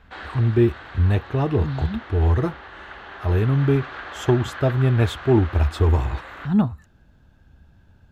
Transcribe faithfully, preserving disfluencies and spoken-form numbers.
On by nekladl mm. odpor, ale jenom by soustavně nespolupracoval. Ano.